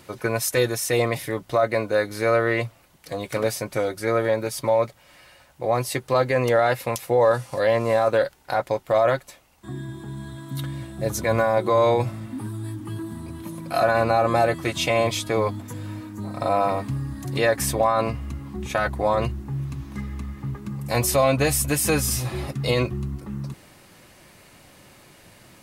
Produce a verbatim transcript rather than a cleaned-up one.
It's gonna stay the same if you plug in the auxiliary, and you can listen to auxiliary in this mode. But once you plug in your iPhone four or any other Apple product, it's gonna go and automatically change to uh, E X one, track one. And so in this, this is in